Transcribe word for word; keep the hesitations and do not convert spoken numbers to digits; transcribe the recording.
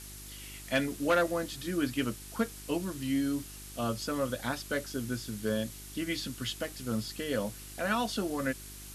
And what I wanted to do is give a quick overview of some of the aspects of this event, give you some perspective on scale, and I also wanted